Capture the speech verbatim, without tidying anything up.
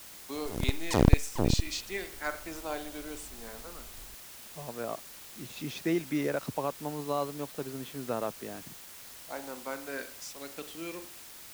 Bu yeni nesil işi iş değil. Herkesin halini görüyorsun yani, değil mi? Abi ya. İş, iş değil, bir yere kapak atmamız lazım, yoksa bizim işimiz de harap yani. Aynen, ben de sana katılıyorum.